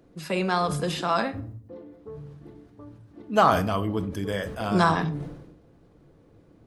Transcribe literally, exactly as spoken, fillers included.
female of the show? No, no, we wouldn't do that. Um, no.